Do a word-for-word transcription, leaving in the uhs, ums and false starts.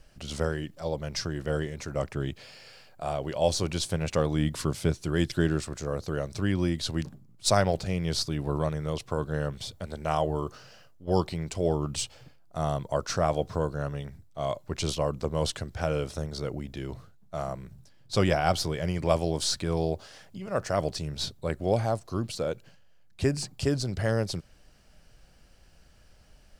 just very elementary, very introductory. Uh, we also just finished our league for fifth through eighth graders, which are our three-on-three league. So we simultaneously were running those programs, and then now we're working towards um, our travel programming, uh, which is our the most competitive things that we do. Um, so, yeah, absolutely. Any level of skill, even our travel teams, like we'll have groups that kids, kids and parents and